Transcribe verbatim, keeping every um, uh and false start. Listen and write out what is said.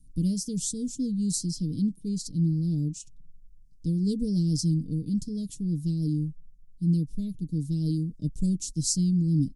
But as their social uses have increased and enlarged, their liberalizing or intellectual value and their practical value approach the same limit.